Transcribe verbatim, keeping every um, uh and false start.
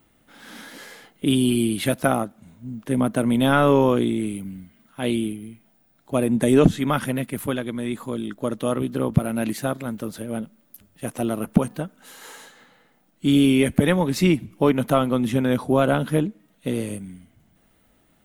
Y ya está, tema terminado, y hay cuarenta y dos imágenes, que fue la que me dijo el cuarto árbitro, para analizarla. Entonces, bueno, ya está la respuesta. Y esperemos que sí. Hoy no estaba en condiciones de jugar Ángel. Eh,